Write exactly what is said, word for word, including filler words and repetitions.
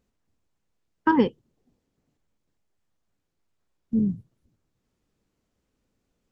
はい。うん。